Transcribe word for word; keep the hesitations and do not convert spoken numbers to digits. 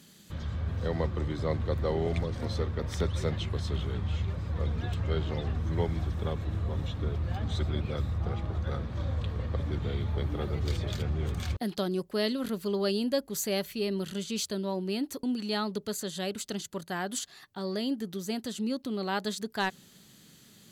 É uma previsão de Cataúma com cerca de setecentos passageiros. Portanto, vejam o volume de tráfego que vamos ter possibilidade de transportar a partir daí com a entrada desses dez mil. António Coelho revelou ainda que o C F M registra anualmente um milhão de passageiros transportados, além de duzentas mil toneladas de carga.